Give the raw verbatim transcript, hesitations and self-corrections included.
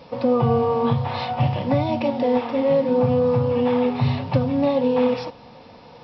또 내가 내게 때대로 또 내리